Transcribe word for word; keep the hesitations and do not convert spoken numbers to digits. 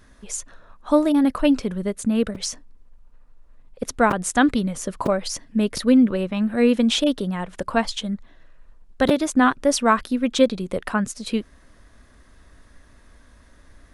wholly unacquainted with its neighbors. Its broad stumpiness, of course, makes wind-waving or even shaking out of the question, but it is not this rocky rigidity that constitutes